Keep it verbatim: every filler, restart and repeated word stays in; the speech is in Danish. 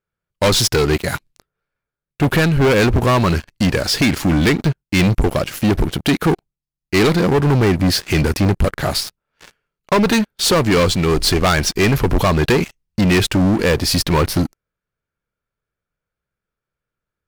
også stadigvæk er. Du kan høre alle programmerne i deres helt fulde længde inde på radio fire punktum d k, eller der, hvor du normalvis henter dine podcasts. Og med det, så er vi også nået til vejens ende for programmet i dag. I næste uge er det sidste måltid.